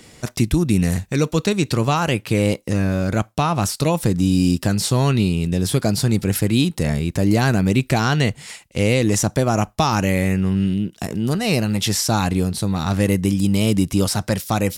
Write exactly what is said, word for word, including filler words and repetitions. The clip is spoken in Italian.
attitudine, e lo potevi trovare che eh, rappava strofe di canzoni, delle sue canzoni preferite, italiane, americane, e le sapeva rappare. Non, non era necessario insomma avere degli inediti o saper fare